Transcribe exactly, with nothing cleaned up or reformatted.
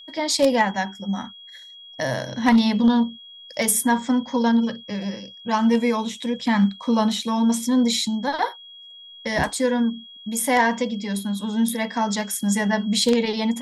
şey geldi aklıma. Ee, Hani bunun esnafın kullanıl e, randevuyu oluştururken kullanışlı olmasının dışında e, atıyorum bir seyahate gidiyorsunuz, uzun süre kalacaksınız ya da bir şehire yeni